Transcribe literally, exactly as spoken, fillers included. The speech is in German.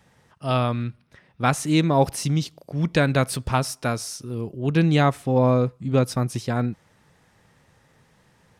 Ähm, was eben auch ziemlich gut dann dazu passt, dass äh, Odin ja vor über zwanzig Jahren